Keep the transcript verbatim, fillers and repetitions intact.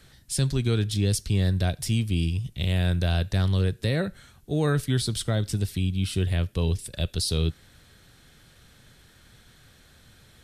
simply go to G S P N dot T V and uh, download it there. Or if you're subscribed to the feed, you should have both episodes.